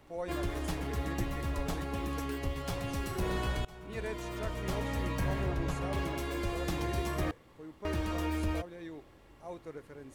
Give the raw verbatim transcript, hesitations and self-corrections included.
pojma nismo vidjeti kao neki nije reći čak i opštini promjenama u savremenom teritoriju vidite koju prvi plan stavljaju autoreferencijski